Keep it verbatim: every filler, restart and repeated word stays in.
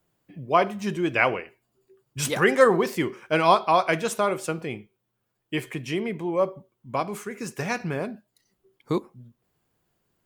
Why did you do it that way? Just yeah. bring her with you. And I, I just thought of something. If Kijimi blew up, Babu Frik is dead, man. Who?